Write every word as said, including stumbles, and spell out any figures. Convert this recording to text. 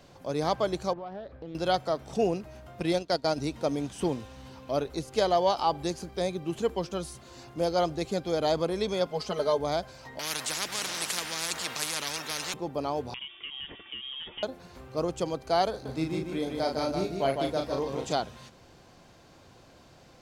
और यहाँ पर लिखा हुआ है इंदिरा का खून, प्रियंका गांधी कमिंग सून। और इसके अलावा आप देख सकते हैं कि दूसरे पोस्टर्स में अगर हम देखें तो रायबरेली में यह पोस्टर लगा हुआ है और जहाँ पर लिखा हुआ है कि भैया राहुल गांधी को बनाओ भारत, करो चमत्कार, दीदी प्रियंका गांधी पार्टी का करो प्रचार।